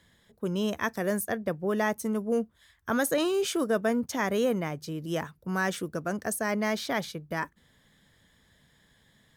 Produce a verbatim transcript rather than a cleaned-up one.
Ku ne aka rantsar da Bola Tinubu a matsayin shugaban tarayyar Najeriya kuma shugaban ƙasa na sha shida.